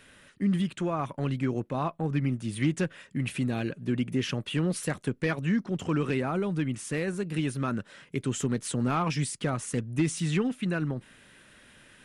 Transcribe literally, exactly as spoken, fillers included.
Une victoire en Ligue Europa en deux mille dix-huit, une finale de Ligue des Champions, certes perdue contre le Real en deux mille seize. Griezmann est au sommet de son art jusqu'à cette décision finalement.